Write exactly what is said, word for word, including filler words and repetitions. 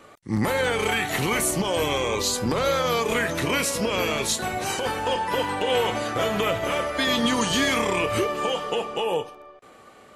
Merry Christmas! Merry Christmas! Ho, ho, ho, ho! And a Happy New Year! Ho, ho, ho!